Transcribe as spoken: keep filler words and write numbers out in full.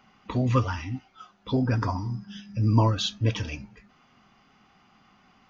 Paul Verlaine, Paul Gauguin and Maurice Maeterlinck.